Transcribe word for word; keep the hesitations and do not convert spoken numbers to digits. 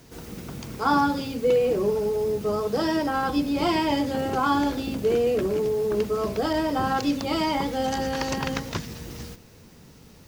Arrivé au bord de la rivière, arrivé au bord de la rivière.